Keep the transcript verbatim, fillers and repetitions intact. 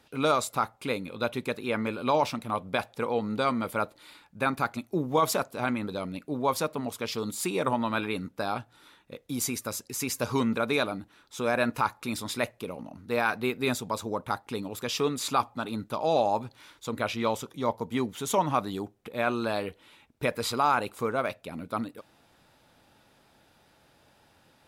lös tackling, och där tycker jag att Emil Larsson kan ha ett bättre omdöme, för att den tackling, oavsett, det här är min bedömning, oavsett om Oskarsund ser honom eller inte i sista, sista hundradelen, så är det en tackling som släcker honom. Det är, det, det är en så pass hård tackling. Oskarsund slappnar inte av som kanske Jakob Josefsson hade gjort eller Peter Cehlarik förra veckan, utan